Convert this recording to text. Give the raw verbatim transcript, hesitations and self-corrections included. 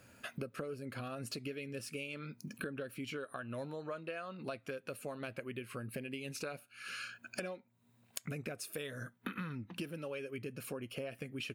the pros and cons to giving this game, Grimdark Future, our normal rundown, like the, the format that we did for Infinity and stuff. I don't I think that's fair. Given the way that we did the forty K, I think we should